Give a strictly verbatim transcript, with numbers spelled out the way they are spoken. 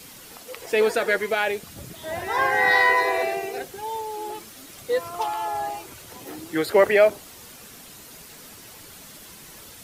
Say what's up, everybody. Hey. Let's go. It's cold. You a Scorpio?